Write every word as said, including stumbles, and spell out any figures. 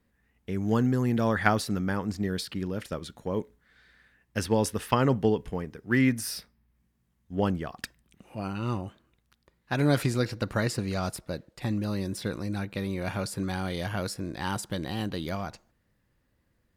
a one million dollars house in the mountains near a ski lift. That was a quote. As well as the final bullet point that reads, one yacht. Wow. I don't know if he's looked at the price of yachts, but ten million dollars certainly not getting you a house in Maui, a house in Aspen, and a yacht.